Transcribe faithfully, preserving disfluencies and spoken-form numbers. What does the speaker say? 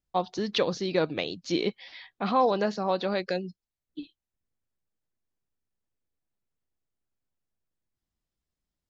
哦，只是酒是一个媒介。然后我那时候就会跟